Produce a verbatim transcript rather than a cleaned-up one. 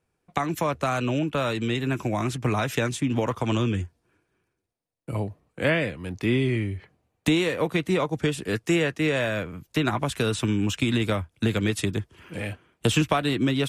bange for, at der er nogen, der er med i den her konkurrence på live fjernsyn, hvor der kommer noget med? Jo, ja, ja, men det... Det er, okay, det er occupation. Det er, det er, det er en arbejdsskade, som måske ligger, ligger med til det. Ja. Jeg synes bare det, men jeg,